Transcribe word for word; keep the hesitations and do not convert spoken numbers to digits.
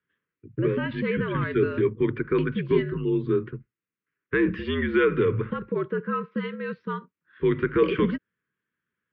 Mesela Bence şey de vardı. Ya. Portakallı çikolata mı o zaten? Ha, Eticin güzeldi abi. Sen portakal sevmiyorsan. Portakal çok